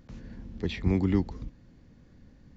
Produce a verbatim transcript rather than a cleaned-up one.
почему глюк